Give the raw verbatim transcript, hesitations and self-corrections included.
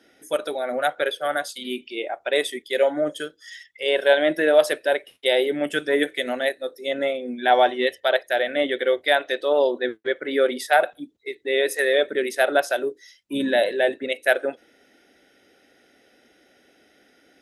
fuerte con algunas personas y que aprecio y quiero mucho, eh, realmente debo aceptar que hay muchos de ellos que no, no tienen la validez para estar en ello. Creo que ante todo debe priorizar y debe, se debe priorizar la salud y la, la, el bienestar de un